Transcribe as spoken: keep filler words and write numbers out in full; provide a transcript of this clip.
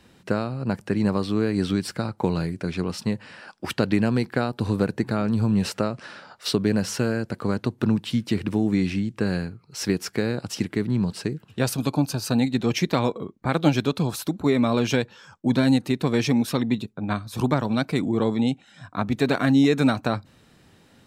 na který navazuje jezuitská kolej, takže vlastně už ta dynamika toho vertikálního města v sobě nese takovéto pnutí těch dvou věží, té světské a církevní moci. Ja som dokonca sa niekde dočítal, pardon, že do toho vstupujem, ale že údajne tieto veže museli byť na zhruba rovnakej úrovni, aby teda ani jedna tá